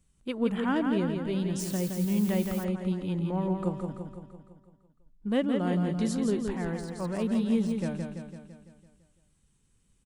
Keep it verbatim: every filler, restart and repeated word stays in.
It would hardly have been a safe noonday plaything in moral Gotham, let alone the dissolute Paris of eighty years ago.